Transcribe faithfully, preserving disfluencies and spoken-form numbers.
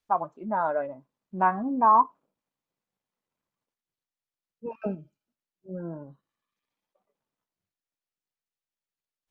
Đọc bằng chữ N rồi nè. Nắng nót. Ừ. Ừ.